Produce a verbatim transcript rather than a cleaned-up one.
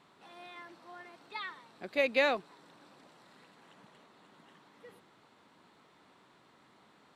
and I'm gonna die. Okay, go.